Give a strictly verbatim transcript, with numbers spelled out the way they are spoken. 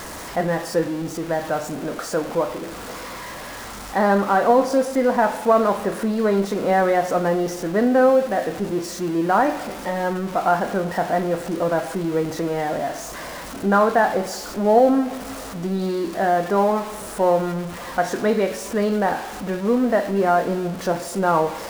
and that's so easy, that doesn't look so grotty. Um, I also still have one of the free-ranging areas underneath the window that the pigeons really like, um, but I don't have any of the other free-ranging areas. Now that it's warm, the uh, door from, I should maybe explain that the room that we are in just now